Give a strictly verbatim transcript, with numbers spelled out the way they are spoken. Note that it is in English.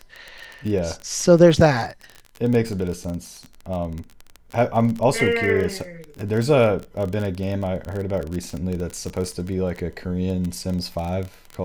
Yeah. So there's that. It makes a bit of sense. Um, I, I'm also curious. There's a, a been a game I heard about recently that's supposed to be like a Korean Sims five called